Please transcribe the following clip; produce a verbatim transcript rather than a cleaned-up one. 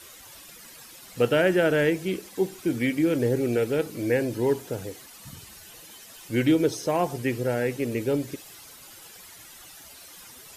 बताया जा रहा है कि उक्त video Nehru Nagar main road का है। वीडियो में साफ दिख रहा है कि निगम की